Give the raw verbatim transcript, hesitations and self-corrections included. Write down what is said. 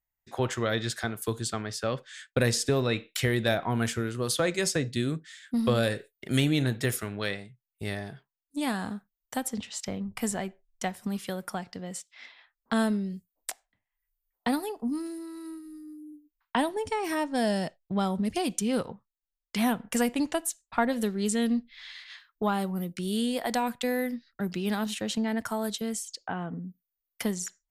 culture where I just kind of focus on myself, but I still like carry that on my shoulders as well. So I guess I do, mm-hmm. but maybe in a different way. Yeah. Yeah. That's interesting because I definitely feel a collectivist. Um, I don't think, mm, I don't think I have a, well, maybe I do. Damn. Because I think that's part of the reason why I want to be a doctor or be an obstetrician gynecologist. Um, because